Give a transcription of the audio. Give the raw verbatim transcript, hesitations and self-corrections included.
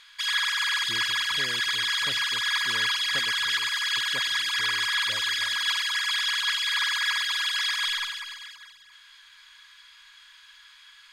He is interred in Chestnut Grove Cemetery in Jacksonville, Maryland.